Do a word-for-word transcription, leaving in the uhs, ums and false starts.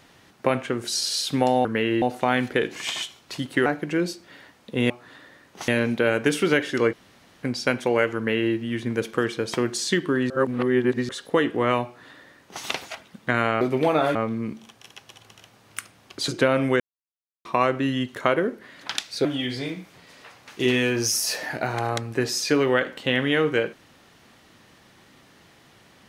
bunch of small made fine pitch T Q packages, and and uh, this was actually like an stencil I ever made using this process, so it's super easy. It is quite well. Uh, the one I um, is done with hobby cutter. So what I'm using is um, this Silhouette Cameo that